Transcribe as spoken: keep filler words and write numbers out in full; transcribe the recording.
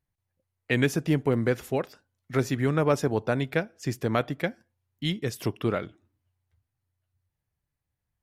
En ese tiempo en Bedford, recibió una base botánica, sistemática y estructural.